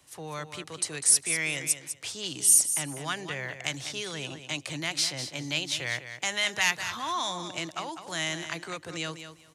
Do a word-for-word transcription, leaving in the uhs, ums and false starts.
for people to experience peace and wonder and healing and connection in nature. And then back home in Oakland, I grew up in the Oakland